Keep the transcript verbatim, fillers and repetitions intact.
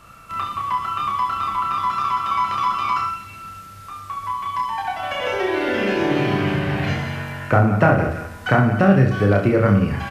Cantares, cantares de la tierra mía.